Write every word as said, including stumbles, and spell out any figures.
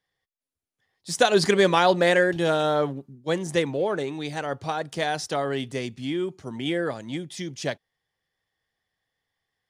Just thought it was going to be a mild-mannered uh, Wednesday morning. We had our podcast already debut, premiere on YouTube. Check